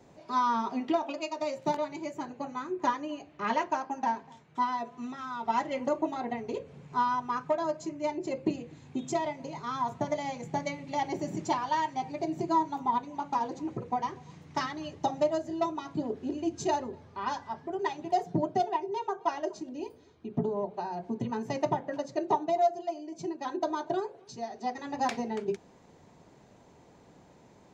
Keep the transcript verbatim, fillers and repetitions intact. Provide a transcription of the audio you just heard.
ఇంట్లో ఒకరికే కదా ఇస్తారు అనేసి అనుకున్నాం. కానీ అలా కాకుండా మా వారి రెండో కుమారుడు అండి మాకు కూడా వచ్చింది అని చెప్పి ఇచ్చారండి. వస్తుందిలే ఇస్తుందేంటిలే అనేసి చాలా నెగ్లిటెన్సీగా ఉన్నాం మార్నింగ్ మాకు ఆలోచనప్పుడు కూడా. కానీ తొంభై రోజుల్లో మాకు ఇల్లు ఇచ్చారు. అప్పుడు నైంటీ డేస్ పూర్తయిన వెంటనే మాకు కాల్ వచ్చింది. ఇప్పుడు ఒక టూ త్రీ మంత్స్ అయితే పట్టుండొచ్చు, కానీ తొంభై రోజుల్లో ఇల్లు ఇచ్చిన ఘనత మాత్రం జగనన్న గారిదేనండి.